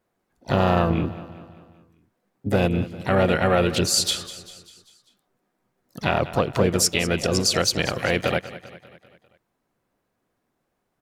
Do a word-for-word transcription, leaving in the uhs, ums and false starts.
um, then I rather I rather just uh, play play this game that doesn't stress me out, right? That I